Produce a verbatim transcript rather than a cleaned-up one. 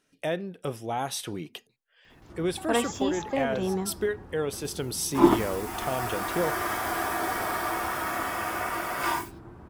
End of last week. It was first reported as время. Spirit Aerosystems C E O Tom Gentile